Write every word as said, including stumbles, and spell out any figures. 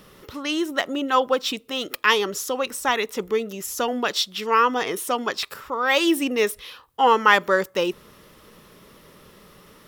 Please let me know what you think. I am so excited to bring you so much drama and so much craziness on my birthday.